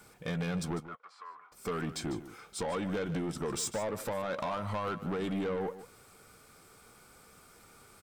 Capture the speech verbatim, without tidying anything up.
and ends with episode thirty-two. So all you got to do is go to Spotify, iHeartRadio,